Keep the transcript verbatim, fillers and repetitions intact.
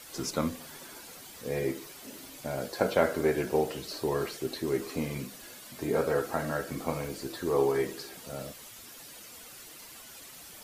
system, a uh, touch-activated voltage source, the two eighteen. The other primary component is the two oh eight uh,